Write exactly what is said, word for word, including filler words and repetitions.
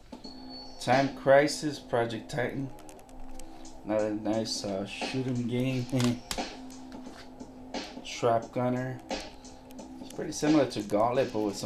Time Crisis, Project Titan. Another nice uh, shoot 'em game. Trap Gunner. It's pretty similar to Gauntlet, but with some